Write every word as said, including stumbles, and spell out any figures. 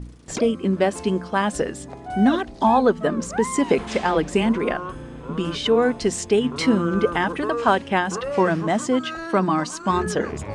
State investing classes, not all of them specific to Alexandria. Be sure to stay tuned after the podcast for a message from our sponsors.